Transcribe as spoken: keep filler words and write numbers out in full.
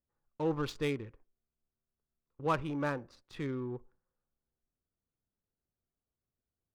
overstated what he meant to